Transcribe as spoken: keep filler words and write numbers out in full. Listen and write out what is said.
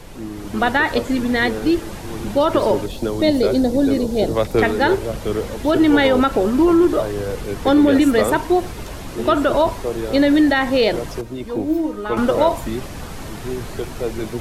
mbaɗa e tribunal ɗi goto o pelle ina holliri hen caggal woni mayo makko ndulluɗo on mo limre sappo goɗɗo o ina winda hen yo wuur lamɗo o